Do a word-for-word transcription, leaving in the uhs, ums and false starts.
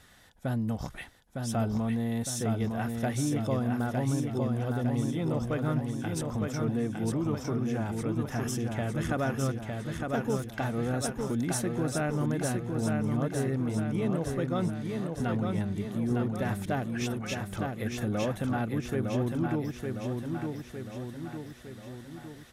و نخبه. سلمان سید افقهی قائم مقام بنیاد ملی نخبگان از کنترل ورود و خروج افراد تحصیل کرده خبر داد و گفت قرار است پلیس گذرنامه در بنیاد ملی نخبگان نمایندگی و دفتر داشته باشد تا اطلاعات مربوط به ورود و